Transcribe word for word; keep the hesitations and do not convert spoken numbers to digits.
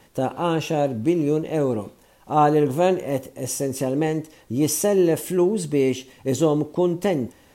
ta' għaxar biljun euro. Għal il-gvern qed essenzjalment jissellef flus biex iżomm kuntent